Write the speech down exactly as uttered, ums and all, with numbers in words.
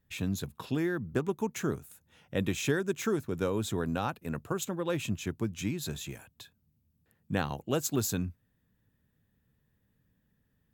of clear biblical truth and to share the truth with those who are not in a personal relationship with Jesus yet. Now, let's listen.